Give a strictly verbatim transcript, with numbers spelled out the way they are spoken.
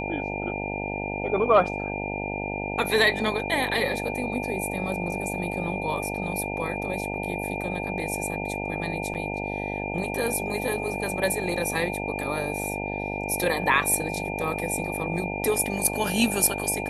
isso, entendeu? Só que eu não gosto. Apesar de não gostar. É, acho que eu tenho muito isso. Tem umas músicas também que eu não gosto, não suporto, mas, tipo, que ficam na cabeça, sabe? Tipo, permanentemente. Muitas, muitas músicas brasileiras, sabe? Tipo, aquelas estouradaças do TikTok, assim, que eu falo, meu Deus, que música horrível, só que eu sei